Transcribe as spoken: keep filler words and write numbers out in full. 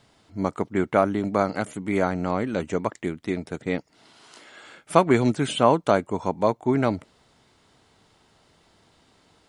mà Cục Điều tra Liên bang F B I nói là do Bắc Triều Tiên thực hiện. Phát biểu hôm thứ Sáu tại cuộc họp báo cuối năm,